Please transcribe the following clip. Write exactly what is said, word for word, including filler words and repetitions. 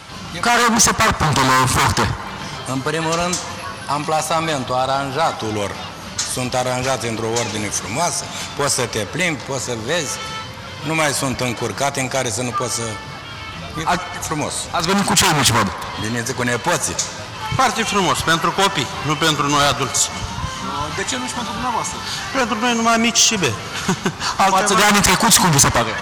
Care mi se par punctele forte? În primul rând, amplasamentul, aranjatul lor. Sunt aranjați într-o ordine frumoasă, poți să te plimbi, poți să vezi, nu mai sunt încurcate în care să nu poți să... E A... frumos. Ați venit cu cei mici, văd? Bineînțeles, cu nepoții. Foarte frumos, pentru copii, nu pentru noi adulți. De ce nu și pentru dumneavoastră? Pentru noi numai mici și be. Față de anii trecuți, cum vi se pare?